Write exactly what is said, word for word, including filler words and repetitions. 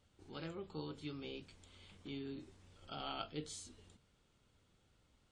whatever code you make, you uh, it's